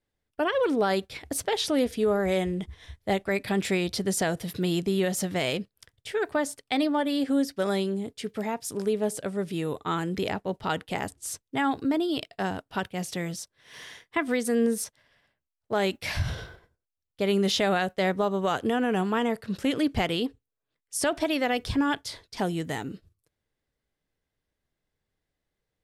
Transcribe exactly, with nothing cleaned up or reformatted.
But I would like, especially if you are in that great country to the south of me, the U S of A, to request anybody who is willing to perhaps leave us a review on the Apple Podcasts. Now, many uh, podcasters have reasons like getting the show out there, blah, blah, blah. No, no, no. Mine are completely petty. So petty that I cannot tell you them.